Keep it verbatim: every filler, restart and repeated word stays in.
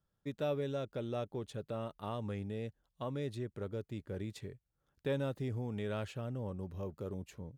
વિતાવેલા કલાકો છતાં આ મહિને અમે જે પ્રગતિ કરી છે, તેનાથી હું નિરાશાનો અનુભવ કરું છું.